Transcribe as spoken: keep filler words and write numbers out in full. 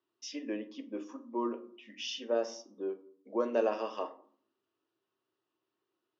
Domicile de l'équipe de football du Chivas de Guadalajara.